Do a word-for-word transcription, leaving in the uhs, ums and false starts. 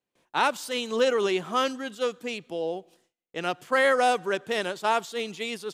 I've seen literally hundreds of people in a prayer of repentance. I've seen Jesus